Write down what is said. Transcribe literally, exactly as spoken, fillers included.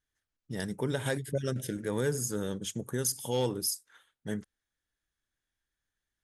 يعني كل حاجة فعلا في الجواز آه، مش مقياس خالص. ما